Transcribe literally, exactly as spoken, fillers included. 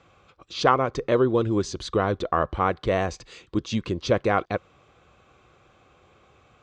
Shout out to everyone who is subscribed to our podcast, which you can check out at